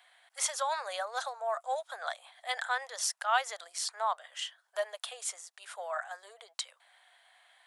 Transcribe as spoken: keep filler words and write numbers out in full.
This is only a little more openly and undisguisedly snobbish than the cases before alluded to.